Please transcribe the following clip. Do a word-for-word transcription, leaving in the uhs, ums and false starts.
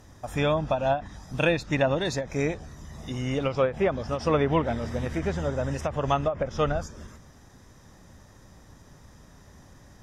Para respiradores, ya que, y os lo decíamos, no solo divulgan los beneficios, sino que también está formando a personas